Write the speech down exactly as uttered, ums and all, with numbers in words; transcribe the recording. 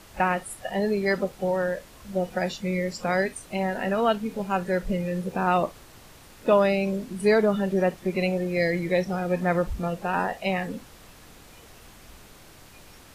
that's the end of the year before the fresh new year starts. And I know a lot of people have their opinions about going zero to one hundred at the beginning of the year. You guys know I would never promote that. And